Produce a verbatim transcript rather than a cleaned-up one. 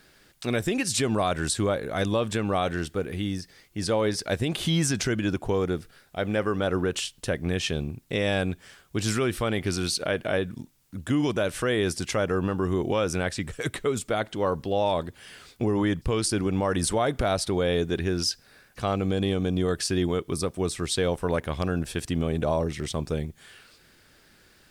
And I think it's Jim Rogers, who I, I love Jim Rogers, but he's he's always, I think he's attributed the quote of, I've never met a rich technician, and which is really funny because there's I, I Googled that phrase to try to remember who it was, and actually it goes back to our blog where we had posted when Marty Zweig passed away that his condominium in New York City was up was for sale for like one hundred fifty million dollars or something.